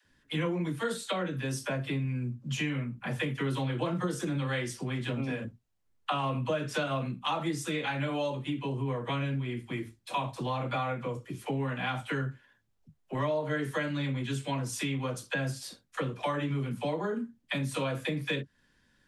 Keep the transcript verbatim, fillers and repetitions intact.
You know, when we first started this back in June, I think there was only one person in the race when we jumped mm-hmm. in. Um, but um, obviously, I know all the people who are running. We've we've talked a lot about it, both before and after. We're all very friendly, and we just want to see what's best for the party moving forward. And so I think that